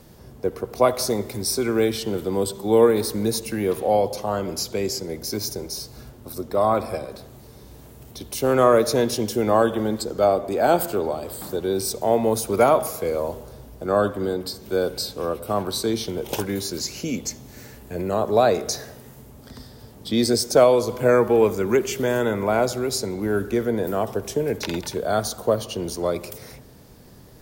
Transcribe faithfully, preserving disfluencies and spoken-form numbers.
The perplexing consideration of the most glorious mystery of all time and space and existence, of the Godhead, to turn our attention to an argument about the afterlife that is almost without fail an argument that, or a conversation that produces heat and not light. Jesus tells a parable of the rich man and Lazarus, and we are given an opportunity to ask questions like,